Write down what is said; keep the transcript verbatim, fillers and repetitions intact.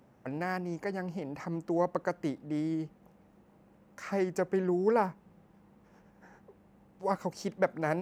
วันหน้านี้ก็ยังเห็นทำตัวปกติดีใครจะไปรู้ล่ะว่าเขาคิดแบบนั้น